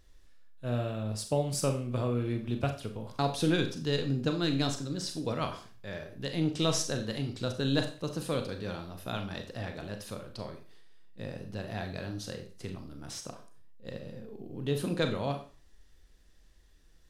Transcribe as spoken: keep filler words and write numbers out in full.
Eh, sponsen behöver vi bli bättre på. Absolut, det, de är ganska de är svåra. Eh, det enklaste eller det enklaste, lättaste företaget att göra en affär med är ett ägarlett företag eh, där ägaren säger till om det mesta. Eh, och det funkar bra.